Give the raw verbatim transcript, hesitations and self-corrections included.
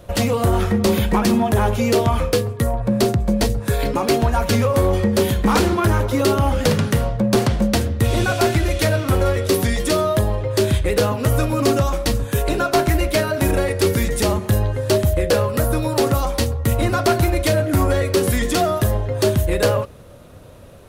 Kio, mami mona kio, mami mona kio, mami mona kio. Ina bakini kela lodo ikisijo, eda unasu munudo. Ina bakini kela lira ikisijo, eda unasu munudo. Ina bakini kela lura ikisijo, eda.